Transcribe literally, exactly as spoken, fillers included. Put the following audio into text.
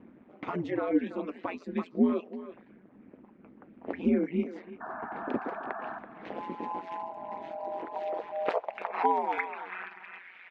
Pungent odours on the face of this world. Here it is. Oh.